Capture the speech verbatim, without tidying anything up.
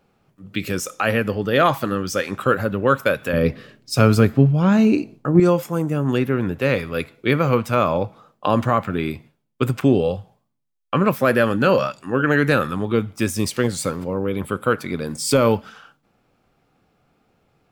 because I had the whole day off and I was like, and Kurt had to work that day. So I was like, well, why are we all flying down later in the day? Like, we have a hotel on property with a pool. I'm going to fly down with Noah and we're going to go down. Then we'll go to Disney Springs or something while we're waiting for Kurt to get in. So